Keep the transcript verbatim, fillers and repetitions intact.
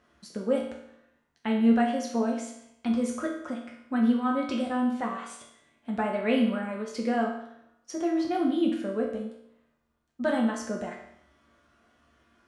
was the whip. I knew by his voice and his click-click when he wanted to get on fast, and by the rein where I was to go, so there was no need for whipping. But I must go back